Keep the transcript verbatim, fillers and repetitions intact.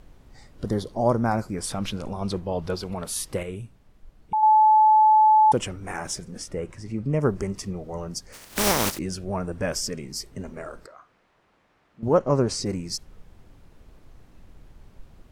but there's automatically assumptions that Lonzo Ball doesn't want to stay. Such a massive mistake, because if you've never been to New Orleans, New Orleans is one of the best cities in America. What other cities